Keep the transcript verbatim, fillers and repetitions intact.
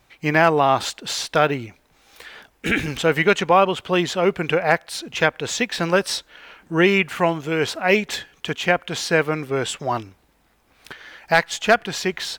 in our last study. So if you've got your Bibles, please open to Acts chapter six, and let's read from verse eight to chapter seven, verse one. Acts chapter six,